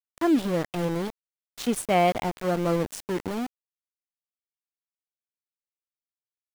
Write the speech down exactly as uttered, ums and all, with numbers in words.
"Come here, Amy," she said after a moment's scrutiny.